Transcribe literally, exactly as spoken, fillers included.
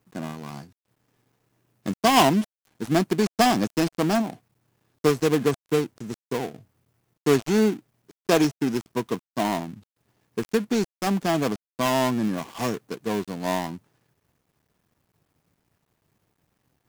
within our lives. And Psalms is meant to be sung. It's instrumental. So they would go straight to the soul. So as you study through this book of Psalms, there should be some kind of a song in your heart that goes along